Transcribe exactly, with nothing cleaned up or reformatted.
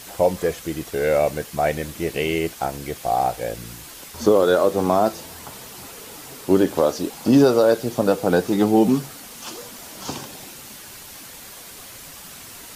kommt der Spediteur mit meinem Gerät angefahren. So, der Automat wurde quasi dieser Seite von der Palette gehoben.